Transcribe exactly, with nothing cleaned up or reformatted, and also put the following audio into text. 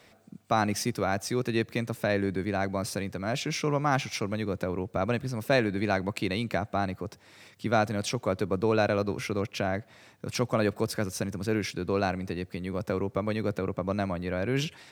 pánik szituációt egyébként a fejlődő világban szerintem elsősorban, másodszorban Nyugat-Európában. Egyébként a fejlődő világban kéne inkább pánikot kiváltani, ott sokkal több a dollár eladósodottság, ott sokkal nagyobb kockázat szerintem az erősödő dollár, mint egyébként Nyugat-Európában. Nyugat-Európában nem annyira erős,